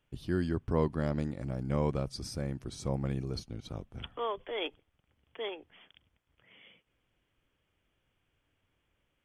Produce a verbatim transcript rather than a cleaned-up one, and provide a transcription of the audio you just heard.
I hear your programming, and I know that's the same for so many listeners out there. Oh, thanks. Thanks.